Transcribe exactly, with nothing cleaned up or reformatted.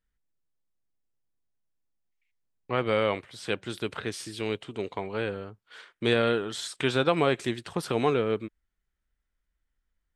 Ouais, bah, en plus, il y a plus de précision et tout, donc en vrai. euh, Mais euh, ce que j'adore, moi, avec les vitraux, c'est vraiment le